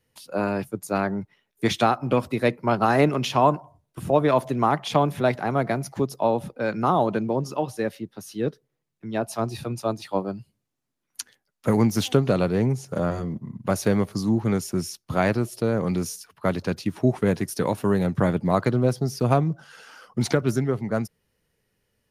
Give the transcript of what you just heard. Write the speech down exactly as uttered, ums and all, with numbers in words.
äh, ich würde sagen, wir starten doch direkt mal rein und schauen, bevor wir auf den Markt schauen, vielleicht einmal ganz kurz auf äh, Now, denn bei uns ist auch sehr viel passiert im Jahr zwanzig fünfundzwanzig, Robin. Bei uns, das stimmt allerdings. Ähm, was wir immer versuchen, ist das breiteste und das qualitativ hochwertigste Offering an Private Market Investments zu haben. Und ich glaube, da sind wir auf einem ganz